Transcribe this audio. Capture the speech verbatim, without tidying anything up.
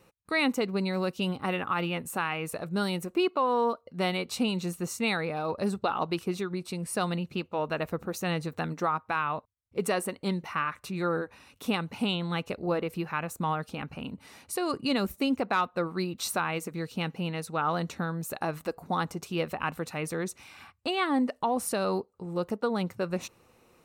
Granted, when you're looking at an audience size of millions of people, then it changes the scenario as well, because you're reaching so many people that if a percentage of them drop out, it doesn't impact your campaign like it would if you had a smaller campaign. So, you know, think about the reach size of your campaign as well in terms of the quantity of advertisers. And also look at the length of the sh-